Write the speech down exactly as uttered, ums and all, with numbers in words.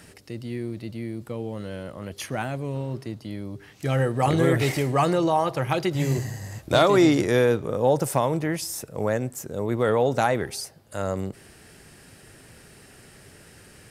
Did you did you go on a on a travel? Did you you're a runner? Did you run a lot, or how did you? No, we uh, all the founders went. Uh, we were all divers. Um,